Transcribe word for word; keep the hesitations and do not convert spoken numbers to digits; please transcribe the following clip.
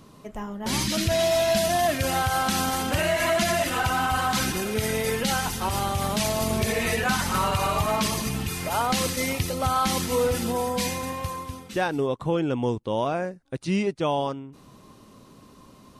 tao ra mera mera mera ao mera ao tao đi cloud bồi mồ cha nụ khôi là một tối ở chi ở tròn